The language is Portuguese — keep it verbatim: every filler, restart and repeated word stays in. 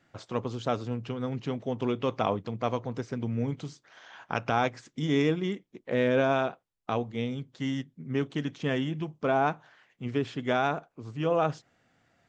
as tropas dos Estados Unidos não tinham, não tinham controle total, então estava acontecendo muitos ataques, e ele era alguém que meio que ele tinha ido para investigar violações